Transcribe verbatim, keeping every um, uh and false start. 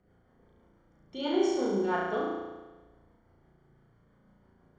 ¿Tienes un gato?